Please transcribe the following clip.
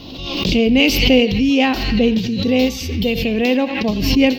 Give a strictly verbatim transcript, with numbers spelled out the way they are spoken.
en este día veintitrés de febrero, por cierto.